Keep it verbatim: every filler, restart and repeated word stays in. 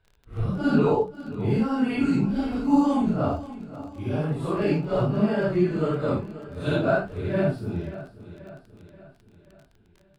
రొట్టెలో నేల రేటు ఇంత తక్కువగా ఉంటుందా? ఇలాంటి చోట ఇంత అందమైన తీరు దొరకడం నిజంగా తెలియజేస్తుంది.